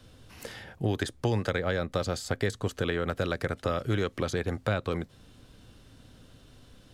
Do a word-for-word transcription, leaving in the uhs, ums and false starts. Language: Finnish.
Uutispuntari ajan tasassa keskustelijoina tällä kertaa Ylioppilaslehden päätoimittaja